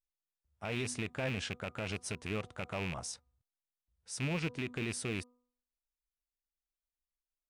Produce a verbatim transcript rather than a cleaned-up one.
А если камешек окажется тверд, как алмаз? Сможет ли колесо